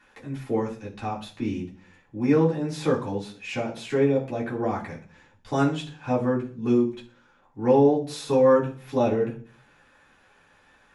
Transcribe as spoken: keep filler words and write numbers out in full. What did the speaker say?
and forth at top speed, wheeled in circles, shot straight up like a rocket, plunged, hovered, looped, rolled, soared, fluttered,